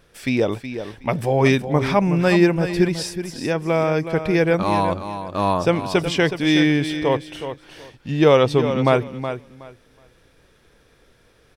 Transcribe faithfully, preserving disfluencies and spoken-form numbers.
fel. Man var ju, man hamnade i de här turist jävla kvarteren. Ja, ja, sen, sen försökte vi ju såklart göra som mark...